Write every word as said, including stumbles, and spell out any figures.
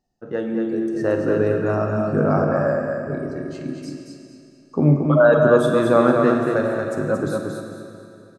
di aiuto che ti serve per migliorare gli esercizi. Comunque ti posso dire solamente le differenze tra persone.